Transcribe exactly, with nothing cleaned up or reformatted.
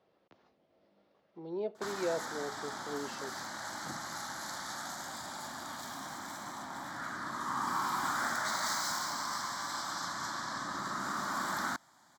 Мне приятно это слышать.